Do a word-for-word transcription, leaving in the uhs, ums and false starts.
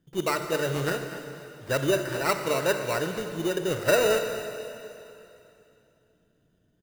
की बात कर रहे हैं। जब यह खराब प्रोडक्ट वारंटी पीरियड में है